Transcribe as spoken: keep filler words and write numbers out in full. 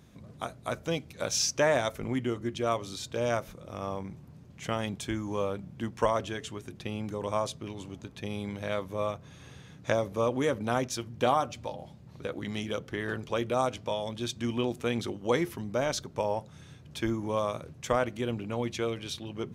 I, I think a staff, and we do a good job as a staff, um, trying to uh, do projects with the team, go to hospitals with the team, have uh, have uh, we have nights of dodgeball that we meet up here and play dodgeball and just do little things away from basketball to uh, try to get them to know each other just a little bit